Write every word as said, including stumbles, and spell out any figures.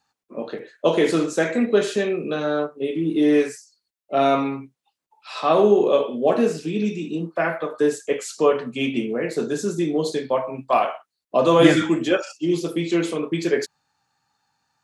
Okay. Okay. So the second question uh, maybe is um, how, uh, what is really the impact of this expert gating, right? So this is the most important part. Otherwise, yeah. you could just use the features from the feature expert